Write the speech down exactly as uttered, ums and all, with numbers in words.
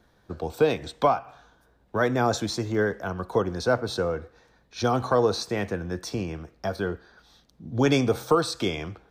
things. But right now, as we sit here and I'm recording this episode, Giancarlo Stanton and the team, after winning the first game